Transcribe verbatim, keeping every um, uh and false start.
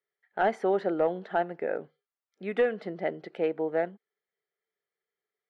I saw it a long time ago. You don't intend to cable, then?"